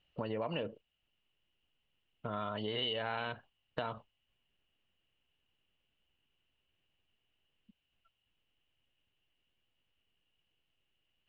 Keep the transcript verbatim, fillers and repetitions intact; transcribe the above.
Mà vừa bấm được. À, vậy thì à, sao?